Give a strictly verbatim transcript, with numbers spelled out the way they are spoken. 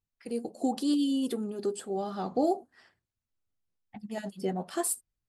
그리고 고기 종류도 좋아하고, 아니면 이제 뭐 파스타